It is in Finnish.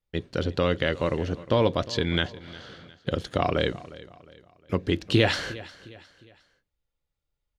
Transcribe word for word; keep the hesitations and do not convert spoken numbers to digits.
mittaiset oikeakorkuiset tolpat sinne, jotka oli no pitkiä.